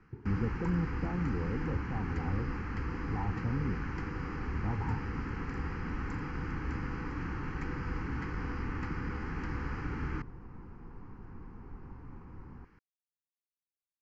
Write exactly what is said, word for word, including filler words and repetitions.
一个登山员的上来拉生意，老板。